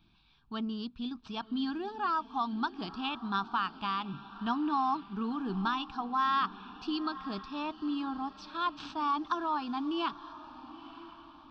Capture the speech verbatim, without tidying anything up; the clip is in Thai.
วันนี้พี่ลูกเจี๊ยบมีเรื่องราวของมะเขือเทศมาฝากกันน้องๆรู้หรือไม่คะว่าที่มะเขือเทศมีรสชาติแสนอร่อยนั้นเนี่ย